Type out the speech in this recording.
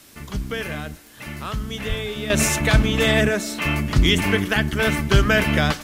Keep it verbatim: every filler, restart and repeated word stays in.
Cooperat amb idees camineres i espectacles de mercat.